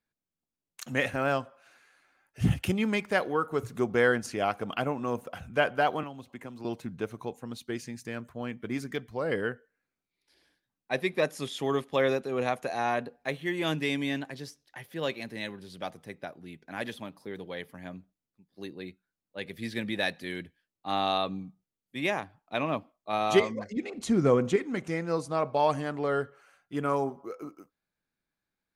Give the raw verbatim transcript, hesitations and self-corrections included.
Man, well, can you make that work with Gobert and Siakam? I don't know if that, that one almost becomes a little too difficult from a spacing standpoint, but he's a good player. I think that's the sort of player that they would have to add. I hear you on Damian. I just, I feel like Anthony Edwards is about to take that leap, and I just want to clear the way for him completely. Like, if he's going to be that dude. Um, but yeah, I don't know. Um, Jaden, you need two, though, and Jaden McDaniels is not a ball handler. You know,